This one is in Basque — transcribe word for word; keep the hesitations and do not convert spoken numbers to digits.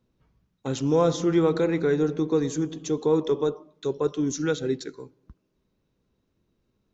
Asmoa zuri bakarrik aitortuko dizut txoko hau topatu duzula saritzeko.